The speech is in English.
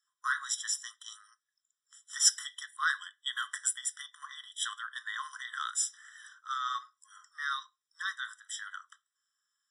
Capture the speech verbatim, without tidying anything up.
I was just thinking, this could get violent, you know, because these people hate each other and they all hate us. Um, now, neither of them showed up.